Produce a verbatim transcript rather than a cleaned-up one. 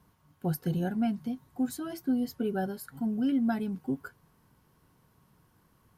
Posteriormente cursó estudios privados con Will Marion Cook.